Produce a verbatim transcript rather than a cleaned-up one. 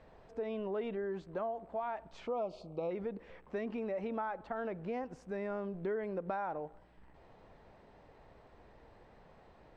leaders don't quite trust David, thinking that he might turn against them during the battle.